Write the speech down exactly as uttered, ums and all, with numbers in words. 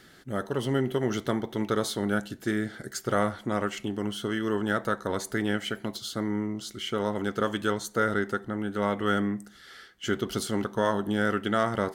No jako rozumím tomu, že tam potom teda jsou nějaký ty extra náročný bonusový úrovně a tak, ale stejně všechno, co jsem slyšel a hlavně teda viděl z té hry, tak na mě dělá dojem, že je to přece jenom taková hodně rodinná hra,